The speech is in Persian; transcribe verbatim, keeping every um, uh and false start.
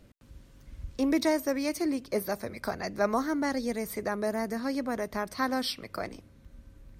این به جذابیت لیگ اضافه می‌کند و ما هم برای رسیدن به رده‌های بالاتر تلاش می‌کنیم.